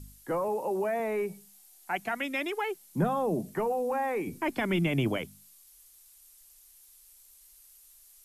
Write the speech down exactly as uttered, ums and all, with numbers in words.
Go away. I come in anyway? No, go away. I come in anyway.